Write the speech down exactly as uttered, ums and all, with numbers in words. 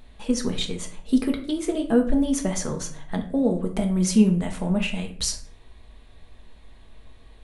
His wishes, he could easily open these vessels and all would then resume their former shapes.